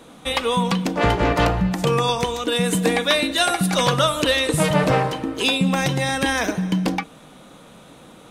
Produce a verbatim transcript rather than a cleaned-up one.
Flores de bellos colores y mañana